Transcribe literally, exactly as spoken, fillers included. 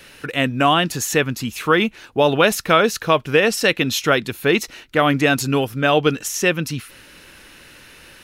and nine to seventy-three, while West Coast copped their second straight defeat, going down to North Melbourne seventy-four.